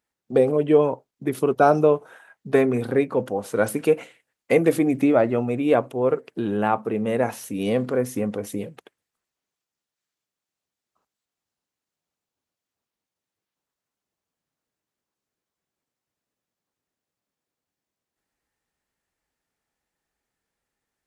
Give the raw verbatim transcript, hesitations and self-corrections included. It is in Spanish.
vengo yo disfrutando de mi rico postre. Así que, en definitiva, yo me iría por la primera siempre, siempre, siempre.